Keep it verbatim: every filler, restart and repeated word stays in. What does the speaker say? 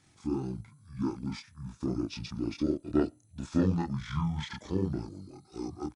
found yet least you found out since we last talked about the phone that was used to call nine one one. Um,